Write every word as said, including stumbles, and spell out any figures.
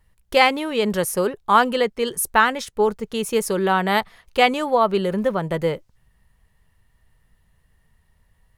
கேன்யூ என்ற சொல் ஆங்கிலத்தில் ஸ்பானிஷ்-போர்த்துகீசிய சொல்லான கேன்யூவாவிலிருந்து வந்தது.